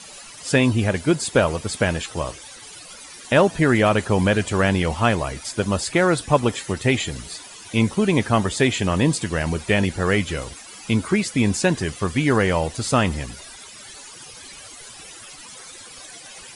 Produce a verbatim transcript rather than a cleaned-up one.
saying he had a good spell at the Spanish club. El Periódico Mediterráneo highlights that Mosquera's public flirtations, including a conversation on Instagram with Dani Parejo, increased the incentive for Villarreal to sign him.